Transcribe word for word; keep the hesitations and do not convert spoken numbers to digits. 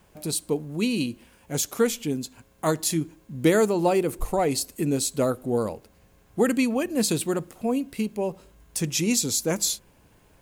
but we, as Christians, are to bear the light of Christ in this dark world. We're to be witnesses. We're to point people to Jesus. That's